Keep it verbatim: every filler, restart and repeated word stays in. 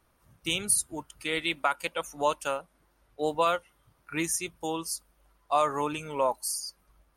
Teams would carry buckets of water over greasy poles or rolling logs.